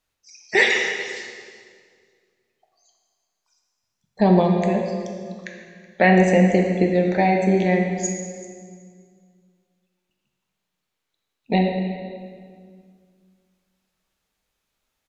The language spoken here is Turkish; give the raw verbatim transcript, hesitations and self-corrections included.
Tamamdır. Ben de seni tebrik ediyorum. Gayet iyi ilerliyorsun. Evet.